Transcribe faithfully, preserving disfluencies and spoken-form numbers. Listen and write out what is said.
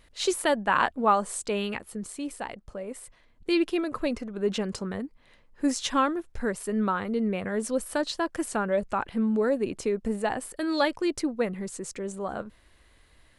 She said that, while staying at some seaside place, they became acquainted with a gentleman, whose charm of person, mind, and manners was such that Cassandra thought him worthy to possess and likely to win her sister's love.